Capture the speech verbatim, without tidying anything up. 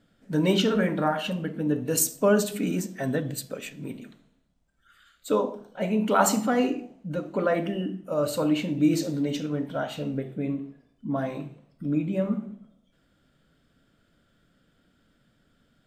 the nature of interaction between the dispersed phase and the dispersion medium. So I can classify the colloidal uh, solution based on the nature of interaction between my medium